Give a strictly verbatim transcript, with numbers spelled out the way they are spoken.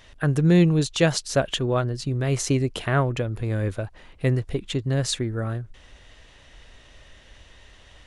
And the moon was just such a one as you may see the cow jumping over in the pictured nursery rhyme.